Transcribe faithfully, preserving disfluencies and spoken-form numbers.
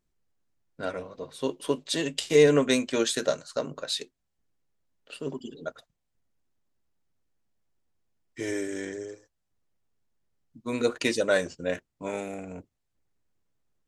なるほど。そ、そっち系の勉強をしてたんですか、昔。そういうことじゃなくて。へえ。文学系じゃないですね。うん。